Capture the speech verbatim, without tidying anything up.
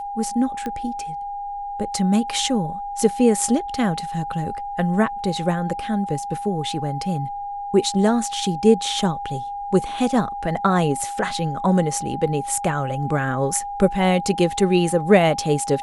was not repeated. But to make sure, Sophia slipped out of her cloak and wrapped it around the canvas before she went in, which last she did sharply, with head up and eyes flashing ominously beneath scowling brows, prepared to give Therese a rare taste of